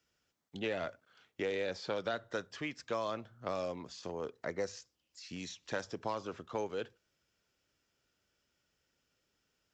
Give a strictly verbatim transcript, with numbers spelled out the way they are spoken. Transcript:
Yeah, yeah, yeah. So that the tweet's gone. Um, so I guess he's tested positive for COVID.